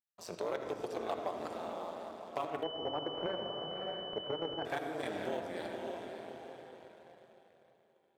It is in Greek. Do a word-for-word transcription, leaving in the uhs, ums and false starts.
Σε τώρα και το που θέλω να πάμε. Πάμε λοιπόν στο κομμάτι του χρέους. Το χρέος να κάνει με εμπόδια.